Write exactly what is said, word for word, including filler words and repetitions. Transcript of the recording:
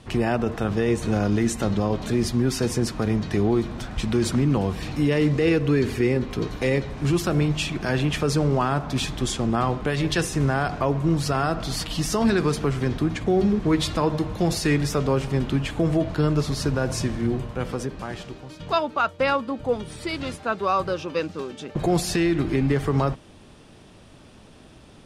criada através da Lei Estadual três mil setecentos e quarenta e oito de dois mil e nove. E a ideia do evento é justamente a gente fazer um ato institucional para a gente assinar alguns atos que são relevantes para a juventude, como o edital do Conselho Estadual de Juventude, convocando a sociedade civil para fazer parte do Conselho. Qual o papel do Conselho Estadual da Juventude? O Conselho ele é formado